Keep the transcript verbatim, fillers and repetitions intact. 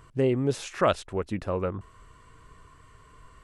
They mistrust what you tell them.